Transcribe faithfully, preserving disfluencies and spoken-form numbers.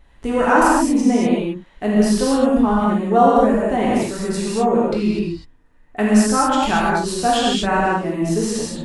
They were asking his name and bestowing upon him well-bred thanks for his heroic deed, and the Scotch cap was especially badly insistent.